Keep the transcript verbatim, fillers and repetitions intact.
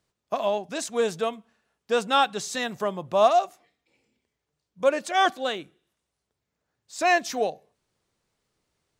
Uh-oh, this wisdom does not descend from above, but it's earthly, sensual,